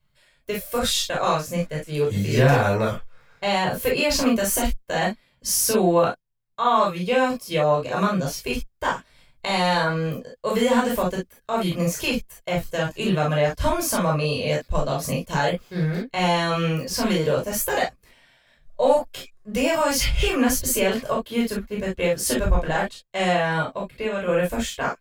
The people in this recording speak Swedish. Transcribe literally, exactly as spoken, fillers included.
det första avsnittet vi gjorde. Gärna. Eh, för er som inte har sett det så avgöt jag Amandas fitta. Eh, och vi hade fått ett avgjutningskit efter att Ylva Maria Thomson var med i ett poddavsnitt här. Mm. Eh, som vi då testade. Och det var så himla speciellt och YouTube-klippet blev superpopulärt. Eh, och det var då det första.